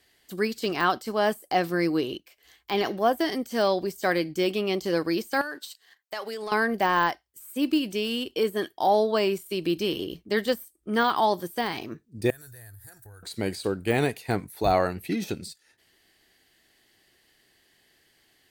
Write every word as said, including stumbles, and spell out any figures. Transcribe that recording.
reaching out to us every week. And it wasn't until we started digging into the research that we learned that C B D isn't always C B D. They're just not all the same. Danadan Hempworks makes organic hemp flower infusions.